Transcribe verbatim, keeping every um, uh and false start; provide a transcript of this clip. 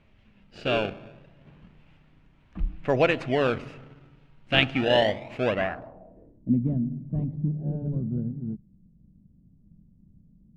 So, for what it's worth, thank you all for that. And again, thanks to all of the... the